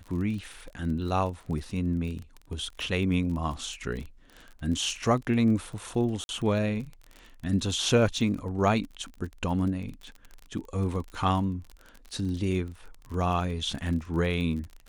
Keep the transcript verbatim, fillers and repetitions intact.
grief and love within me was claiming mastery and struggling for full sway and asserting a right to predominate, to overcome, to live, rise and reign